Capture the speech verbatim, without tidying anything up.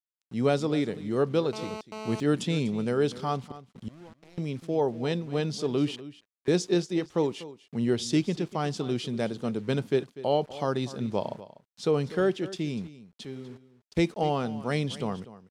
You as a leader, your ability with your team when there is conflict, you are aiming for win-win solutions. This is the approach when you're seeking to find a solution that is going to benefit all parties involved. So encourage your team to take on brainstorming,